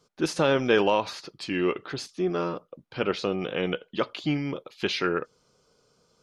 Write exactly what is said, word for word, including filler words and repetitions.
This time they lost to Christina Pedersen and Joachim Fischer.